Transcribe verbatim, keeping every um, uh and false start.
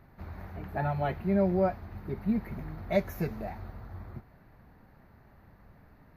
Exactly. And I'm like, you know what? If you can exit that,